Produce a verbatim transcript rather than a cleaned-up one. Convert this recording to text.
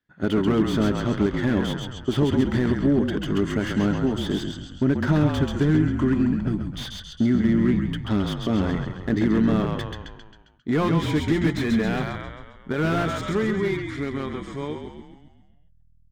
At a roadside public house, was holding a pail of water to refresh my horses, when a cart of very green oats, newly reaped, passed by, and he remarked, "Yon Sir Gimmerton now, there are last three weeks from other folk."